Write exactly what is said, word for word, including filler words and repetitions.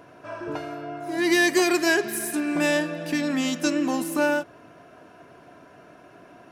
егер де түсіме келмейтін болса